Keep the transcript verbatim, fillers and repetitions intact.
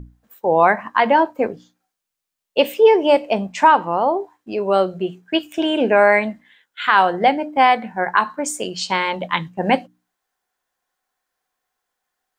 for adultery. If you get in trouble, you will be quickly learn how limited her appreciation and commitment.